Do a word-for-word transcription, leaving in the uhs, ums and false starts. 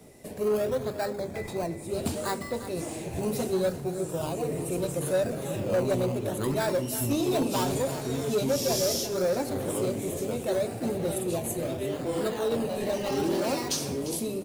Prohíbo totalmente cualquier acto que un servidor público haga, tiene que ser obviamente castigado. Sin embargo, tiene que haber pruebas suficientes, tiene que haber investigación. No puedo emitir a una opinión sin